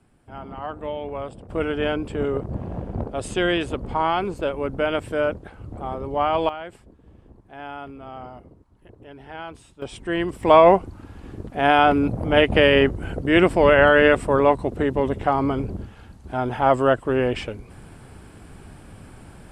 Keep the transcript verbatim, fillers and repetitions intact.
And our goal was to put it into a series of ponds that would benefit uh, the wildlife and uh, enhance the stream flow and make a beautiful area for local people to come and, and have recreation.